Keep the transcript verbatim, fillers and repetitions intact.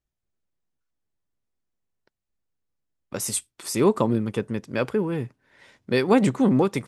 Bah, c'est c'est haut quand même, quatre mètres. Mais après, ouais. Mais ouais, du coup, moi, t'es-